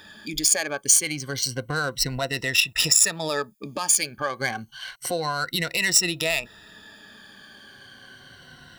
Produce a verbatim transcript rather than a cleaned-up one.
you just said about the cities versus the burbs and whether there should be a similar busing program for, you know, inner city gay.